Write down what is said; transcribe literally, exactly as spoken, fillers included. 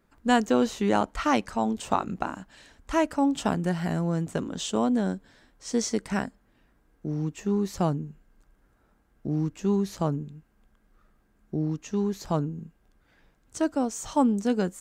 那就需要太空船吧。太空船的韩文怎么说呢？试试看，우주선，우주선，우주선。这个선这个字